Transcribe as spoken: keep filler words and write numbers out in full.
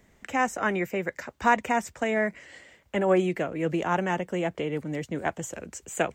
podcasts on your favorite podcast player, and away you go. You'll be automatically updated when there's new episodes. So